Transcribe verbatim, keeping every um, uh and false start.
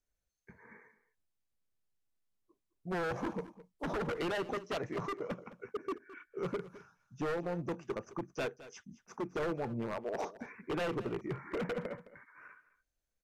もう、もうえらいこっちゃですよ。縄文土器とか作っちゃ、作っちゃうもんにはもう、えらいことですよ。